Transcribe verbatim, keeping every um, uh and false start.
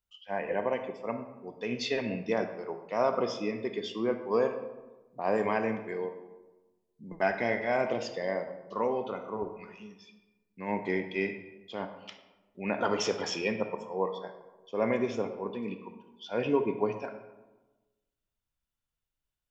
O sea, era para que fuéramos potencia mundial, pero cada presidente que sube al poder va de mal en peor. Va cagada tras cagada, robo tras robo, imagínense. No, que, que, o sea, una, la vicepresidenta, por favor, o sea, solamente se transporta en helicóptero. ¿Sabes lo que cuesta